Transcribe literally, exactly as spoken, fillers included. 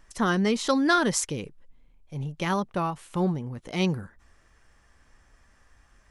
This time they shall not escape." And he galloped off, foaming with anger.